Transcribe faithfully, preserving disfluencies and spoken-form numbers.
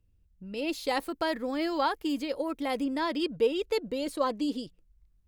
में शैफ्फ पर रोहें होआ की जे होटलै दी न्हारी बेही ते बेसोआदी ही।